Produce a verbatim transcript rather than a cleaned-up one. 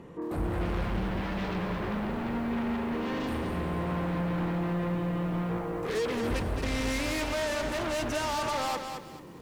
तेरी मिट्टी में दिल जाना